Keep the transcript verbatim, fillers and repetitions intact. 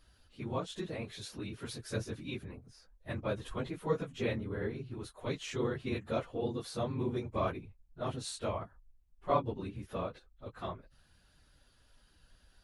He watched it anxiously for successive evenings, and by the twenty-fourth of January he was quite sure he had got hold of some moving body, not a star. Probably, he thought, a comet.